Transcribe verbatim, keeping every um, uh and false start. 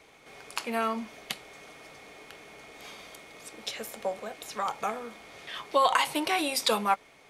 You know, some kissable lips right there. Well, I think I used all my